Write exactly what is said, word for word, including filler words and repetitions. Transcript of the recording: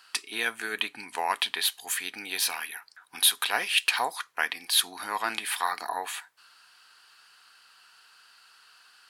ehrwürdigen Worte des Propheten Jesaja. Und zugleich taucht bei den Zuhörern die Frage auf: